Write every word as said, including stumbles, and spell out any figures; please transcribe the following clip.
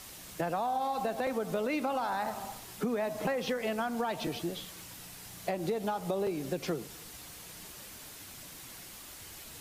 that all that they would believe a lie who had pleasure in unrighteousness and did not believe the truth.